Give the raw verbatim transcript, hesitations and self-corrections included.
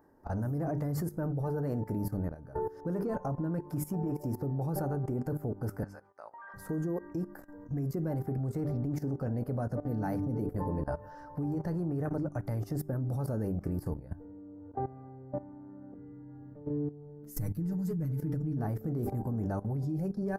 बाद ना मेरा अटेंशन स्पैन बहुत ज़्यादा इंक्रीज़ होने लगा। बोला कि यार अब ना मैं किसी भी एक चीज़ पर बहुत ज़्यादा देर तक फोकस कर सकता हूँ। सो जो एक मेजर बेनिफिट मुझे रीडिंग शुरू करने के बाद अपनी लाइफ में देखने को मिला वो ये था कि मेरा मतलब अटेंशन स्पैन बहुत ज़्यादा इंक्रीज़ हो गया। सेकंड जो मुझे बेनिफिट अपनी लाइफ में देखने को मिला वो ये है कि यार